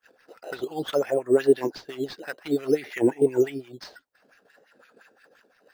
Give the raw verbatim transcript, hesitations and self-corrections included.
has also held residencies at Evolution in Leeds.